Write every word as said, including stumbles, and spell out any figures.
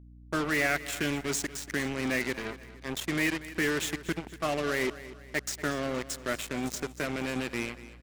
Her reaction was extremely negative, and she made it clear she couldn't tolerate external expressions of femininity